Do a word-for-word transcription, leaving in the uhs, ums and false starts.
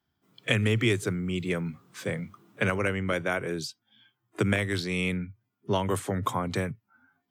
And maybe it's a medium thing. And what I mean by that is the magazine, longer form content,